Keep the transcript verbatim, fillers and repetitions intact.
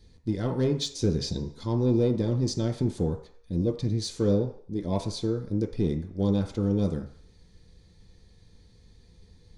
The outraged citizen calmly laid down his knife and fork, and looked at his frill, the officer, and the pig, one after another.